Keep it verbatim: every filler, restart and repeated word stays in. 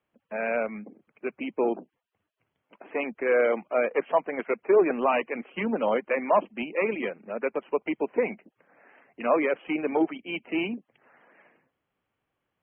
um, the people think um, uh, if something is reptilian-like and humanoid, they must be alien. Now, that, that's what people think. You know, you have seen the movie E T